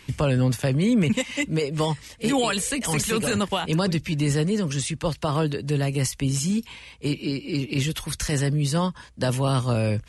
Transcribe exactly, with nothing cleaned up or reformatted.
pas le nom de famille, mais mais bon. Nous on le sait que c'est Claudine Roy. Et moi depuis des années, donc je suis porte-parole de, de la Gaspésie, et, et, et je trouve très amusant d'avoir euh,